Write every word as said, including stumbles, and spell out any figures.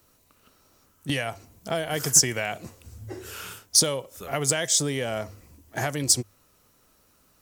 Yeah, I, I could see that. So, so I was actually uh, having some